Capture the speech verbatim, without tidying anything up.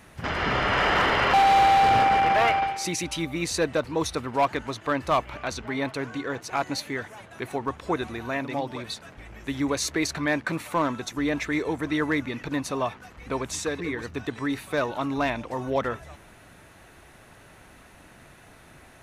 C C T V said that most of the rocket was burnt up as it re-entered the Earth's atmosphere before reportedly landing in the Maldives. The U S Space Command confirmed its re-entry over the Arabian Peninsula, though it said clear if the debris fell on land or water.